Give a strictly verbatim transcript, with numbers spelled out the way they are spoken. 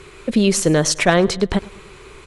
of Eustace trying to depend